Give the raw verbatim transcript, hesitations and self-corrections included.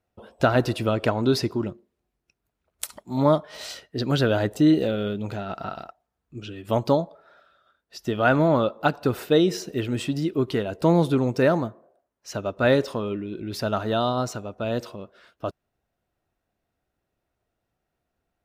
t'arrêtes et tu vas à quarante-deux, c'est cool. Moi, moi j'avais arrêté, euh, donc à, à, j'avais vingt ans. C'était vraiment euh, act of faith et je me suis dit, ok, la tendance de long terme, ça va pas être euh, le, le salariat, ça va pas être, enfin, euh,